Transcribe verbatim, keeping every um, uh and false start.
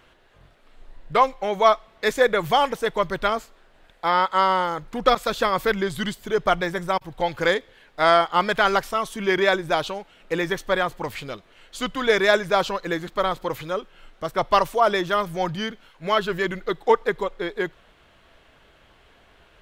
Donc, on va essayer de vendre ces compétences en, en, tout en sachant en fait les illustrer par des exemples concrets, euh, en mettant l'accent sur les réalisations et les expériences professionnelles. Surtout les réalisations et les expériences professionnelles, parce que parfois les gens vont dire « moi je viens d'une haute école,